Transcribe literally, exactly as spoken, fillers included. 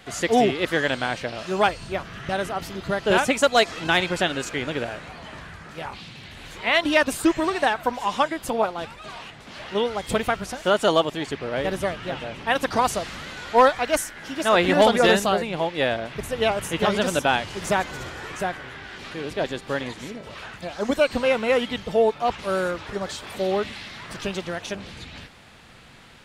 the sixty Ooh. if you're going to mash out. You're right. Yeah, that is absolutely correct. So it takes up like ninety percent of the screen. Look at that. Yeah. And he had the super. Look at that. From one hundred to what? Like a little like twenty-five percent? So that's a level three super, right? That is right. Yeah. Okay. And it's a cross up. Or I guess he just no, he homes on the other in. Side. Doesn't he home? Yeah. It's, yeah it's, he yeah, comes he in just, from the back. Exactly. Exactly. Dude, this guy's just burning his meter. Yeah, and with that Kamehameha, you can hold up or pretty much forward to change the direction.